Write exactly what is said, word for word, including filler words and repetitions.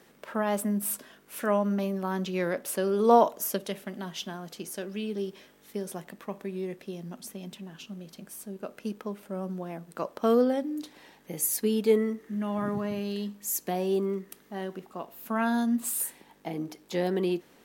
presence from mainland Europe. So lots of different nationalities. So it really feels like a proper European, not to say international meeting. So we've got people from where? We've got Poland. There's Sweden. Norway. Spain. Uh, we've got France. And Germany.